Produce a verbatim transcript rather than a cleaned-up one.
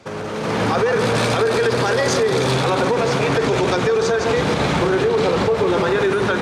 A ver, a ver qué les parece. A lo mejor la siguiente convocatoria, ¿sabes qué? Nos reunimos a las cuatro de la mañana y no entran